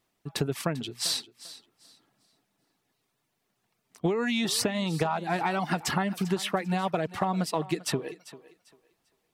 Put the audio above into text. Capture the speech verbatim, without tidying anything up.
to the fringes. Where are you saying, God, I, I don't have time for this right now, but I promise I'll get to it?